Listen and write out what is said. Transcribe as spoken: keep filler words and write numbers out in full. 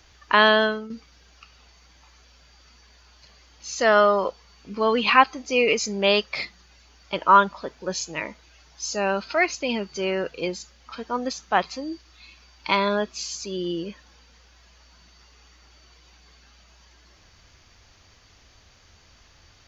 Um, so what we have to do is make an on-click listener. So first thing you have to do is click on this button, and let's see.